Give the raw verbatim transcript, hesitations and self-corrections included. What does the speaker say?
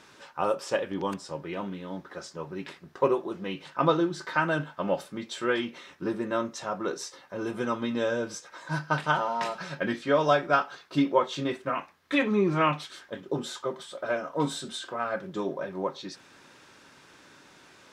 I'll upset everyone, so I'll be on my own because nobody can put up with me. I'm a loose cannon, I'm off me tree, living on tablets and living on me nerves. And if you're like that, keep watching. If not, give me that and unsubscribe and don't ever watch this.